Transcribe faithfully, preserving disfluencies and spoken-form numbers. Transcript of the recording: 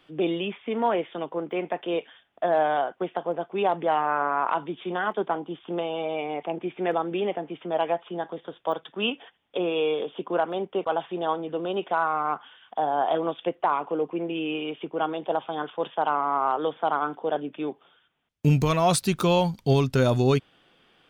bellissimo e sono contenta che Uh, questa cosa qui abbia avvicinato tantissime, tantissime bambine, tantissime ragazzine a questo sport qui, e sicuramente alla fine ogni domenica uh, è uno spettacolo, quindi sicuramente la Final Four sarà, lo sarà ancora di più. Un pronostico oltre a voi?